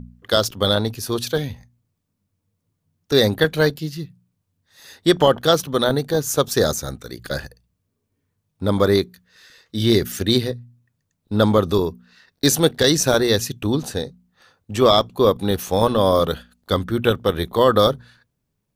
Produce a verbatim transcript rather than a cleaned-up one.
Podcast بنانے کی سوچ رہے ہیں تو اینکر ٹرائی کیجیے۔ یہ پوڈکاسٹ بنانے کا سب سے آسان طریقہ ہے۔ نمبر ایک، یہ فری ہے۔ نمبر دو، اس میں کئی سارے ایسی ٹولز ہیں جو آپ کو اپنے فون اور کمپیوٹر پر ریکارڈ اور